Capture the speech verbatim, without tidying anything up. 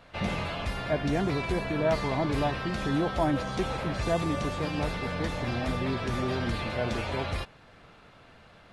At the end of the fifty lap or one hundred lap feature, you'll find sixty to seventy percent less restriction in one of these than you will in the competitive filter.